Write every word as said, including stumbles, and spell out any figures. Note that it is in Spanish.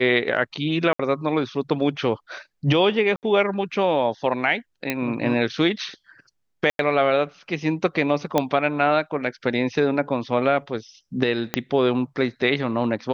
eh, aquí la verdad no lo disfruto mucho. Yo llegué a jugar mucho Fortnite en, en Ujú. el Switch, pero la verdad es que siento que no se compara en nada con la experiencia de una consola, pues del tipo de un PlayStation o un Xbox.